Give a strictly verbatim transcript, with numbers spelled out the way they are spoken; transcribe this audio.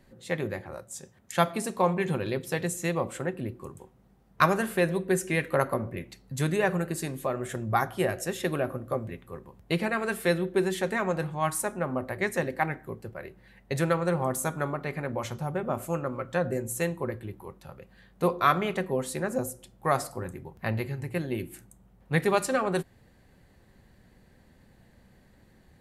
সেটিও দেখা যাচ্ছে। সব কিছু কমপ্লিট হলে লেফট সাইডে সেভ অপশনে ক্লিক করব। আমাদের ফেসবুক পেজ ক্রিয়েট করা কমপ্লিট, যদিও এখনো কিছু ইনফরমেশন বাকি আছে, সেগুলো এখন কমপ্লিট করব। এখানে আমাদের ফেসবুক পেজের সাথে আমাদের হোয়াটসঅ্যাপ নাম্বারটাকে চাইলে কানেক্ট করতে পারি। এজন্য আমাদের হোয়াটসঅ্যাপ নাম্বারটা এখানে বসাতে হবে বা ফোন নাম্বারটা দেন সেন্ড করে ক্লিক করতে হবে। তো আমি এটা করছি না, জাস্ট ক্রস করে দিব অ্যান্ড এখান থেকে লিভ। দেখতে পাচ্ছেন আমাদের